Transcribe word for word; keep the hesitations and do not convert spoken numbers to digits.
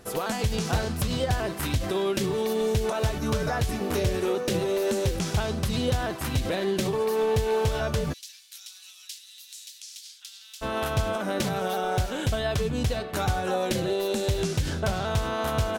Swiney, auntie, auntie, Tolu. I like the way that thing they rotate. Auntie, auntie, bend low. Oh yeah, baby. Ah, nah. Oh yeah, baby, take a lolly. Ah.